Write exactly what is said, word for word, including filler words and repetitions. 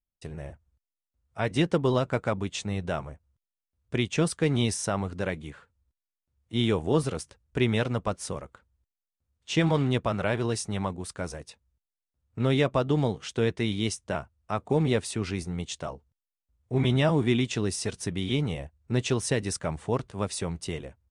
Одета была, как обычные дамы. Прическа не из самых дорогих. Ее возраст примерно под сорок. Чем он мне понравилось, не могу сказать. Но я подумал, что это и есть та, о ком я всю жизнь мечтал. У меня увеличилось сердцебиение, начался дискомфорт во всем теле.